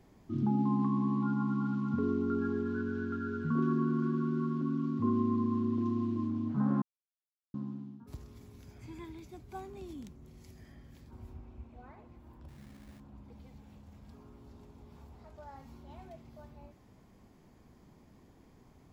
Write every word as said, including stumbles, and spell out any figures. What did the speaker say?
Cesar, there's a bunny. What? How about a carrot for his